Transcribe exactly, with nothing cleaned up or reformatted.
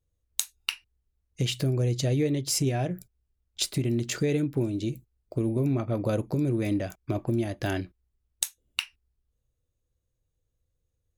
Ekitongore kya U N H C R kitwire nikihwera empungi kuruga omu mwaka gwa rukumi rwenda makumi ataano.